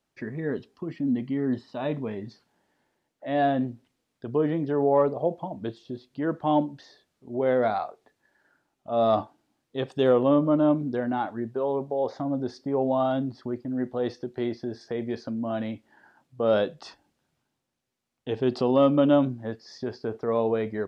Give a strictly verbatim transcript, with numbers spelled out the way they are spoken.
here, it's pushing the gears sideways, and the bushings are wore, the whole pump. It's just gear pumps wear out. Uh, if they're aluminum, they're not rebuildable. Some of the steel ones, we can replace the pieces, save you some money, but if it's aluminum, it's just a throwaway gear